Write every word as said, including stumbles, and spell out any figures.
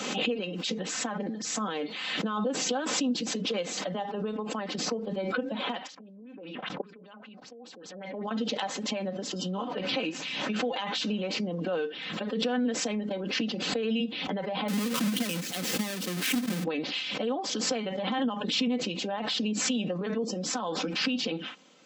heading to the southern side. Now, this does seem to suggest that the rebel fighters thought that they could perhaps be moving with Gaddafi forces, and that they wanted to ascertain that this was not the case before actually letting them go. But the journalists saying that they were treated fairly and that they had no complaints as far as their treatment went. They also say that they had an opportunity to actually see the rebels themselves retreating